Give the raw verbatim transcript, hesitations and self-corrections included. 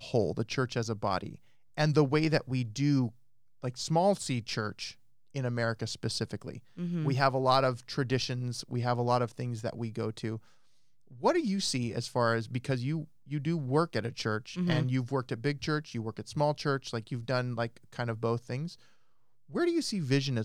whole, the church as a body, and the way that we do like small C church in America specifically. Mm-hmm. We have a lot of traditions. We have a lot of things that we go to. What do you see as far as, because you, you do work at a church mm-hmm. and you've worked at big church, you work at small church, like you've done like kind of both things. Where do you see vision as